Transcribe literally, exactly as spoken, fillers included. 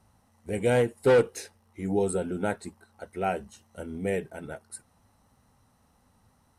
The guy thought he was a lunatic at large and made an accent.